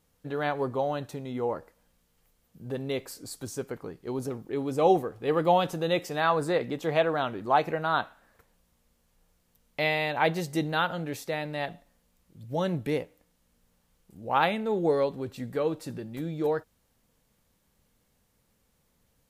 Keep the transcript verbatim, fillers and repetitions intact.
Durant were going to New York, the Knicks specifically. It was a, it was over. They were going to the Knicks, and that was it. Get your head around it, like it or not. And I just did not understand that one bit. Why in the world would you go to the New York